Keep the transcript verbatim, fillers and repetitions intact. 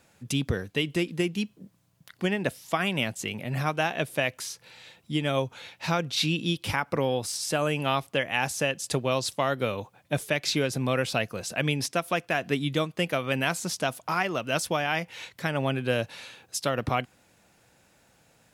deeper. They they they deep went into financing and how that affects, you know, how G E Capital selling off their assets to Wells Fargo affects you as a motorcyclist. I mean, stuff like that that you don't think of. And that's the stuff I love. That's why I kind of wanted to start a podcast.